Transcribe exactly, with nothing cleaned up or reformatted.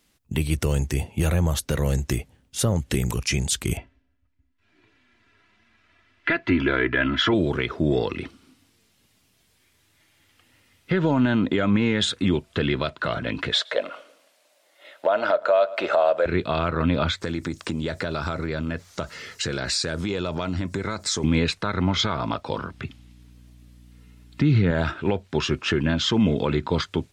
Digitointi ja remasterointi Soundteam Goczynski. Kätilöiden suuri huoli. Hevonen ja mies juttelivat kahden kesken. Vanha kaakki haaveri Aaroni asteli pitkin jäkäläharjannetta, selässään vielä vanhempi ratsumies Tarmo Saamakorpi. Tiheä loppusyksyinen sumu oli kostuttanut